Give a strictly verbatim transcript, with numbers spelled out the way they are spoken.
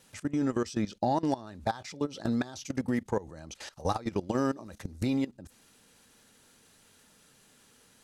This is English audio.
Oxford University's online bachelor's and master's degree programs allow you to learn on a convenient and